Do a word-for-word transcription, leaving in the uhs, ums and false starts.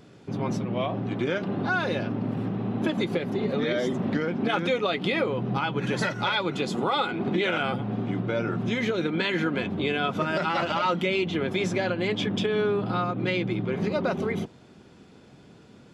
Once in a while. You did? Oh yeah. fifty fifty at yeah, least. Good. Now, dude. dude like you, I would just, I would just run. You yeah, know. You better. Usually the measurement. You know, if I, I I'll gauge him. If he's got an inch or two, uh, maybe. But if he's got about three.